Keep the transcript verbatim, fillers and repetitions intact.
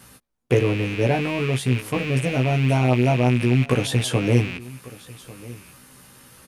Pero en el verano los informes de la banda hablaban de un proceso lento.